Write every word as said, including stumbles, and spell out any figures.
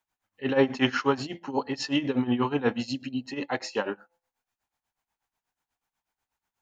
Elle a été choisie pour essayer d'améliorer la visibilité axiale.